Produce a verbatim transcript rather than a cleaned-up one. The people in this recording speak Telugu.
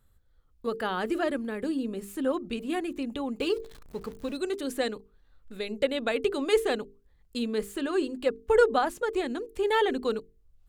ఒక ఆదివారం నాడు ఈ మెస్సులో బిర్యానీ తింటూ ఉంటే ఒక పురుగును చూశాను. వెంటనే బయటికి ఉమ్మేశాను. ఈ మెస్సులో ఇంకెప్పుడూ బాస్మతి అన్నం తినాలనుకోను.